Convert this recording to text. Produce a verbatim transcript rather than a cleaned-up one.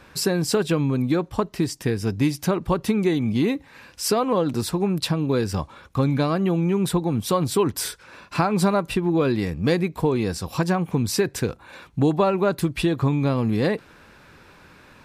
센서 전문기업 퍼티스트에서 디지털 퍼팅 게임기, 선월드 소금창고에서 건강한 용융 소금 썬솔트, 항산화 피부관리엔 메디코이에서 화장품 세트, 모발과 두피의 건강을 위해